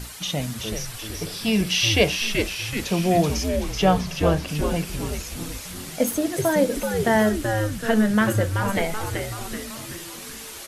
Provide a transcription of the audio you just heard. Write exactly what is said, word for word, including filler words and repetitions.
changes, a huge shift towards just working paperless. It seems like there's kind of a massive panic